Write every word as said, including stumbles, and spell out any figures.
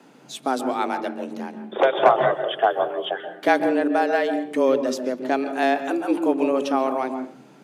سپاس بۆ ئامادەبوونتان. کاک هونەربالای تۆ دەست پێ بکەم ئەم ئەم کۆبوونەوە چاوەڕوان